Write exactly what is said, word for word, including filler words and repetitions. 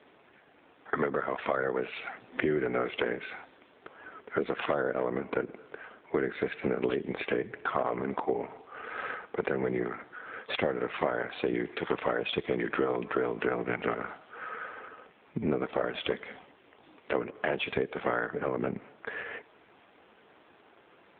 remember how fire was viewed in those days. There was a fire element that would exist in a latent state, calm and cool. But then when you started a fire, say you took a fire stick and you drilled, drilled, drilled into a, another fire stick, that would agitate the fire element.